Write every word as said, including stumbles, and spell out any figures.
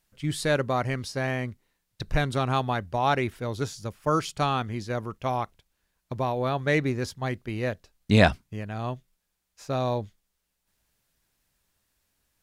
You said about him saying, depends on how my body feels. This is the first time he's ever talked about, well, maybe this might be it. Yeah. You know? So